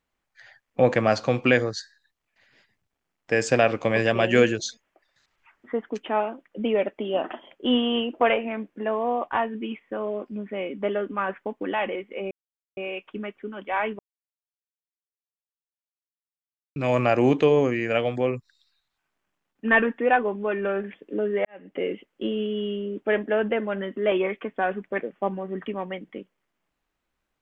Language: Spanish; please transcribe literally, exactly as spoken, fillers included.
como que más complejos. Entonces se la recomiendo, se Ok, llama Yoyos. se escucha divertida. Y, por ejemplo, has visto, no sé, de los más populares, eh, eh, Kimetsu no Yaiba. No, Naruto y Dragon Ball. Naruto y Dragon Ball, los, los de antes. Y, por ejemplo, Demon Slayer, que estaba súper famoso últimamente.